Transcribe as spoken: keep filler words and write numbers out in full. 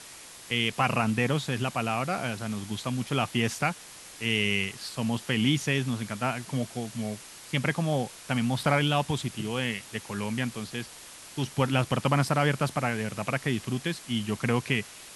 eh, parranderos es la palabra, o sea, nos gusta mucho la fiesta, eh, somos felices, nos encanta como, como siempre como también mostrar el lado positivo de, de Colombia, entonces tus, las puertas van a estar abiertas para de verdad para que disfrutes y yo creo que